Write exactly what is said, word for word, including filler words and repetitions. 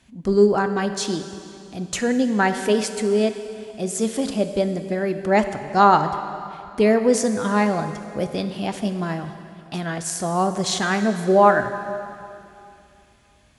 blew on my cheek, and turning my face to it, as if it had been the very breath of God, there was an island within half a mile, and I saw the shine of water.